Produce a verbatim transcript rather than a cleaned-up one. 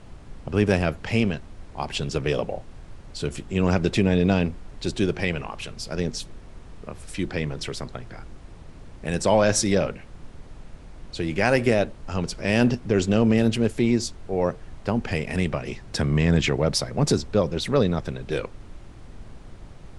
I believe they have payment options available. So if you don't have the two ninety-nine, just do the payment options. I think it's a few payments or something like that. And it's all S E O'd. So you got to get a home, and there's no management fees, or don't pay anybody to manage your website. Once it's built, there's really nothing to do.